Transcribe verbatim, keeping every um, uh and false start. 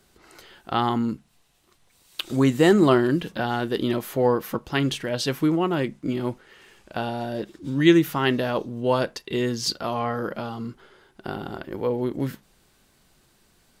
Um, we then learned uh, that, you know, for, for plane stress, if we want to, you know, uh, really find out what is our, um, uh, well, we, we've,